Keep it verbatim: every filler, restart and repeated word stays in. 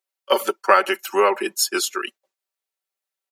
of the project throughout its history.